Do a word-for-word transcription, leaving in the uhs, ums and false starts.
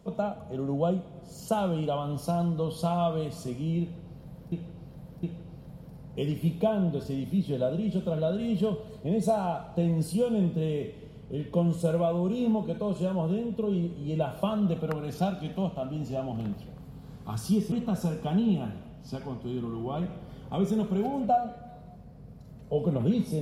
El Uruguay sabe ir avanzando, sabe seguir edificando ese edificio de ladrillo tras ladrillo, en esa tensión entre el conservadurismo que todos llevamos dentro y, y el afán de progresar que todos también llevamos dentro. Así es, esta cercanía se ha construido el Uruguay. A veces nos preguntan, o que nos dicen,